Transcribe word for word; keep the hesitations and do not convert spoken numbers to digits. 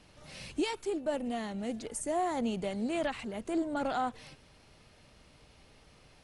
يأتي البرنامج ساندا لرحلة المرأة